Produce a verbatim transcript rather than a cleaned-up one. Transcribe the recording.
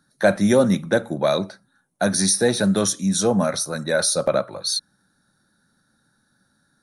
catiònic de cobalt, existeix en dos isòmers d'enllaç separables.